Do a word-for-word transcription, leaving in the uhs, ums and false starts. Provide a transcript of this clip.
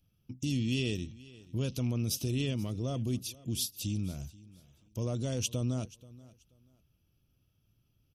И верь, в этом монастыре могла быть Устина. Полагаю, что она